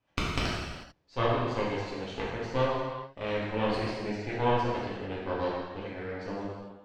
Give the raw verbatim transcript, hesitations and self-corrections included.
So I wouldn't say there's too much difference though, and when I was using these keyboards I could definitely program, putting errors on them.